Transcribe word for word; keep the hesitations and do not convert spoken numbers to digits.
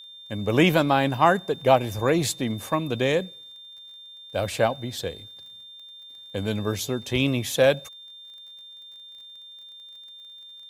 and believe in thine heart that God hath raised him from the dead, thou shalt be saved. And then in verse thirteen he said,